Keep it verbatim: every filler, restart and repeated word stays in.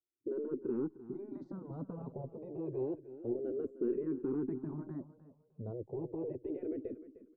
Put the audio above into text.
ನನ್ನ ಹತ್ರ ಇಂಗ್ಲಿಷ್ ಅಲ್ಲಿ ಮಾತಾಡೋಕೆ ಒಪ್ಪದಿದ್ದಾಗ ಅವನನ್ನ ಸರಿಯಾಗಿ ತರಾಟೆಗೆ ತಗೊಂಡೆ. ನನ್ನ ಕೋಪ ನೆತ್ತಿಗೇರ್ಬಿಟ್ಟೆ.